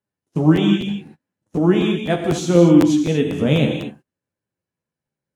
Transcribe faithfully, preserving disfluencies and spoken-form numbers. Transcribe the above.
three, three episodes in advance.